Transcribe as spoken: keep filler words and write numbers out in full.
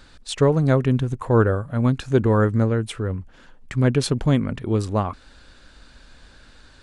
Strolling out into the corridor, I went to the door of Millard's room. To my disappointment, it was locked.